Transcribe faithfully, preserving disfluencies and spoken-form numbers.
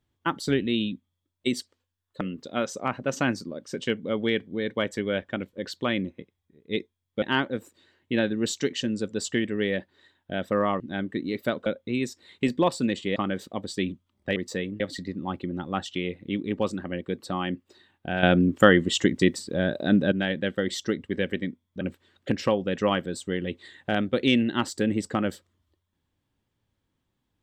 absolutely, it's uh, that sounds like such a, a weird, weird way to uh, kind of explain it, it. But out of you know the restrictions of the Scuderia uh, Ferrari, um, you felt he's he's blossomed this year. Kind of obviously favorite team. He obviously didn't like him in that last year. He, he wasn't having a good time. Um, very restricted, uh, and and they they're very strict with everything. Kind of control their drivers really. Um, but in Aston, he's kind of